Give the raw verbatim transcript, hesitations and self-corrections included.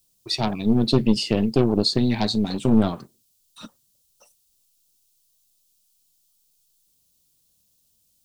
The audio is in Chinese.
下来，因为这笔钱对我的生意还是蛮重要的。